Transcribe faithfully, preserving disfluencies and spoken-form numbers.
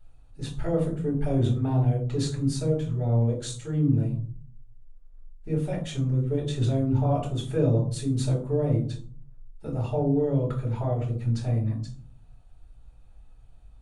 This perfect repose of manner disconcerted Raoul extremely. The affection with which his own heart was filled seemed so great that the whole world could hardly contain it.